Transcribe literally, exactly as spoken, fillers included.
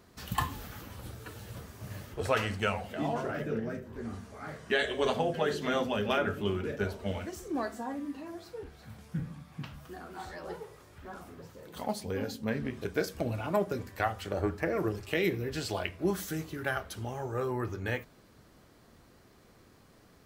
Looks like he's gone. All right. Yeah, well, the whole place smells like lighter fluid at this point. This is more exciting than Taylor Swift. No, not really. No, cost less, maybe. At this point, I don't think the cops at the hotel really care. They're just like, we'll figure it out tomorrow or the next.